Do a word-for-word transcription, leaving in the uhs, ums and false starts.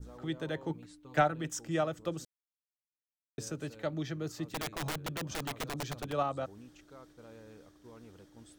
takový ten jako karmický, ale v tom se teďka můžeme cítit jako hodně dobře díky tomu, že to děláme.